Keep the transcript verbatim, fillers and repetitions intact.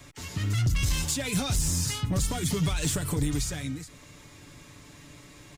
Jay Huss. When I spoke to him about this record, he was saying this.